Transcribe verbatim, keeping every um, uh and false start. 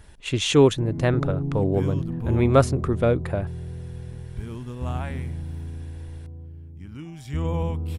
She's short in the temper, poor woman, and we mustn't provoke her. Build a life. You lose your